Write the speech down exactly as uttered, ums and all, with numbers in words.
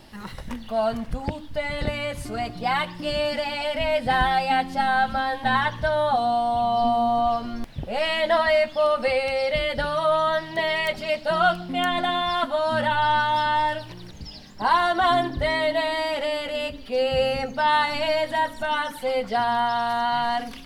Con tutte le sue chiacchiere Resaia ci ha mandato e noi povere donne ci tocca lavorare a mantenere ricchi in paese a passeggiare.